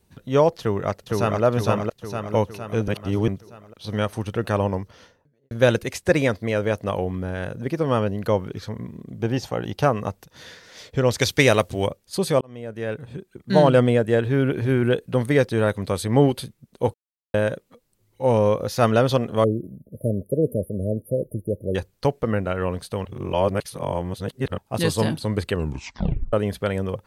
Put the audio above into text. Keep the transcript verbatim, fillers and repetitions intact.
Jag tror att Sam Levinson och Ewing, som jag fortsätter att kalla honom, är väldigt extremt medvetna om, vilket de även gav liksom bevis för i Cannes, att hur de ska spela på sociala medier, vanliga mm. medier, hur, hur de vet ju hur det här kommer tas emot. Och, och Sam Levinson var ju skämtade som han tyckte att det var jättetoppen med den där Rolling Stone Lanex av alltså som, som beskrev den inspelningen då.